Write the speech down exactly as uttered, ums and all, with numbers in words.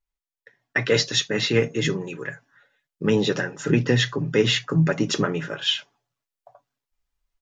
Aquesta espècie és omnívora: menja tant fruites com peix com petits mamífers.